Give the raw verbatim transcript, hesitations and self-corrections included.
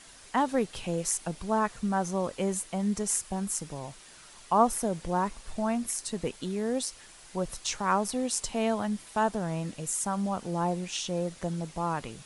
every case a black muzzle is indispensable. Also black points to the ears, with trousers, tail, and feathering a somewhat lighter shade than the body.